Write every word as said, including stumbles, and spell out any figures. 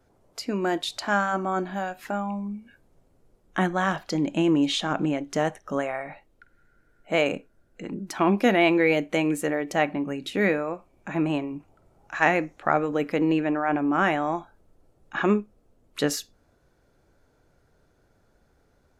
Too much time on her phone. I laughed and Amy shot me a death glare. Hey, don't get angry at things that are technically true. I mean, I probably couldn't even run a mile. I'm just